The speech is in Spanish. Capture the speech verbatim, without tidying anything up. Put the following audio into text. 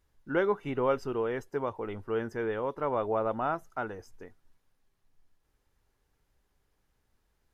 Luego giró al suroeste bajo la influencia de otra vaguada más al este.